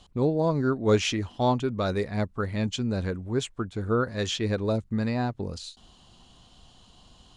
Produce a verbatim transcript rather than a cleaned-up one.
No longer was she haunted by the apprehension that had whispered to her as she had left Minneapolis.